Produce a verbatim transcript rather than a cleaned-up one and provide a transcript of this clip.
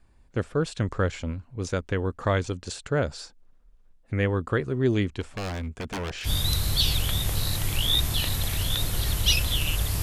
Their first impression was that they were cries of distress, and they were greatly relieved to find that they were sh-